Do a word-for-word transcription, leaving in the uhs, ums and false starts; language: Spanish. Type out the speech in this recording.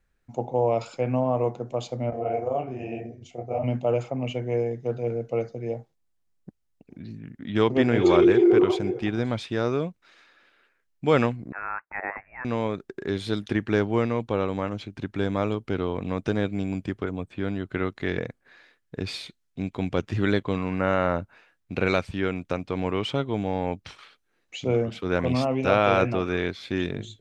un poco ajeno a lo que pasa a mi alrededor y sobre todo a mi pareja no sé qué, qué le parecería. Y- Yo ¿Tú qué opino piensas? igual, ¿eh? Pero sentir demasiado, bueno, no es el triple de bueno, para el humano es el triple de malo, pero no tener ningún tipo de emoción yo creo que es incompatible con una relación tanto amorosa como pf, Sí, incluso de con una vida amistad o plena. de, sí,